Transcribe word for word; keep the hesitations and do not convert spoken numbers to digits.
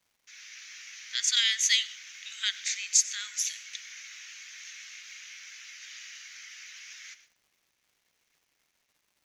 That's why I was saying you hadn't reached thousand.